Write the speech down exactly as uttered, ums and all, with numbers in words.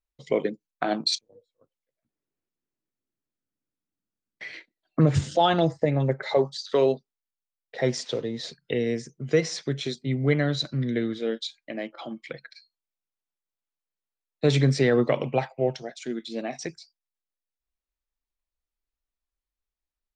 flooding and storm. And the final thing on the coastal case studies is this, which is the winners and losers in a conflict. As you can see here, we've got the Blackwater Estuary, which is in Essex.